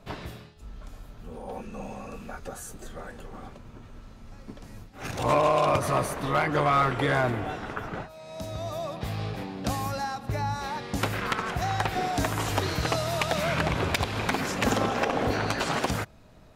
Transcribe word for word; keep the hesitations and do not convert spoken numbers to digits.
Oh no, not a strangler. Oh, it's a strangler again.